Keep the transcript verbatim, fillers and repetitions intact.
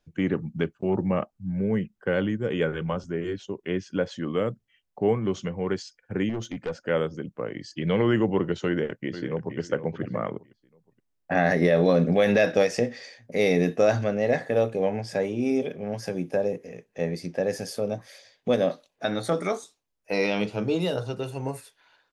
de forma muy cálida y además de eso es la ciudad con los mejores ríos y cascadas del país. Y no lo digo porque soy de aquí, sino porque está confirmado. Ah, ya, buen, buen dato ese. Eh, de todas maneras, creo que vamos a ir, vamos a evitar eh, eh, visitar esa zona. Bueno, a nosotros, eh, a mi familia, nosotros somos